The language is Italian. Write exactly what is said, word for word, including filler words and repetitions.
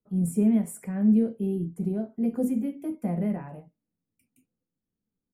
insieme a Scandio e Itrio, le cosiddette terre rare.